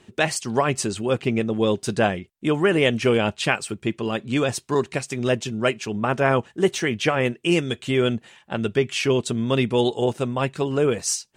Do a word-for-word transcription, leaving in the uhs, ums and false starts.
best writers working in the world today. You'll really enjoy our chats with people like U S broadcasting legend Rachel Maddow, literary giant Ian McEwan, and The Big Short and Moneyball author Michael Lewis.